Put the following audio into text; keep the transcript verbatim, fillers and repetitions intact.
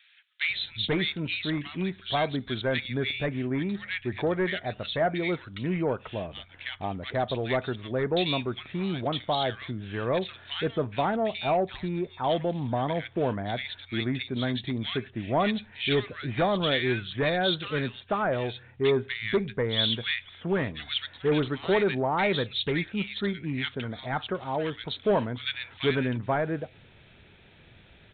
Basin Street East proudly presents Miss Peggy Lee, recorded at the fabulous New York Club on the Capitol Records label, number T one five two zero. It's a vinyl L P album mono format, released in nineteen sixty-one. Its genre is jazz, and its style is big band swing. It was recorded live at Basin Street East in an after-hours performance with an invited